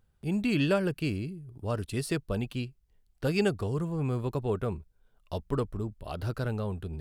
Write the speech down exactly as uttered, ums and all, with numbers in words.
ఇంటి ఇల్లాళ్ళకి వారు చేసే పనికి తగిన గౌరవమివ్వకపోవటం అప్పుడప్పుడు బాధాకరంగా ఉంటుంది.